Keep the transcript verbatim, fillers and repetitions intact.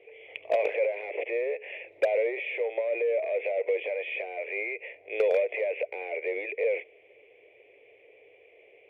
آخر هفته برای شمال آذربایجان شرقی نقاطی از اردبیل ارتفاع